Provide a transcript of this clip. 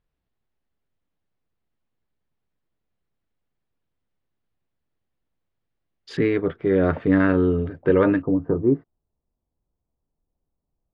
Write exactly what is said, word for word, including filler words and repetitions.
Sí, porque al final te lo venden como un servicio.